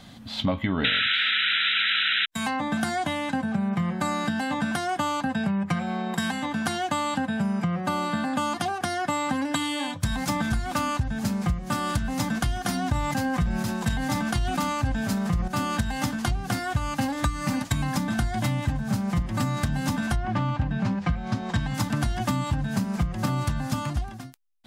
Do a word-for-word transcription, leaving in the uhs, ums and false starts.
Smoky Ridge.